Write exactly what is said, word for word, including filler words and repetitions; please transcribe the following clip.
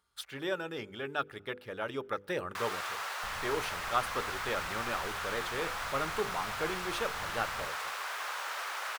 Australian અને ઇંગ્લેન્ડના cricket ખેલાડીઓ પ્રત્યે અણગમો છે. તેઓ શંકાસ્પદ રીતે અન્યોને આઉટ કરે છે, પરંતુ માંકડિંગ વિશે ફરિયાદ કરે છે.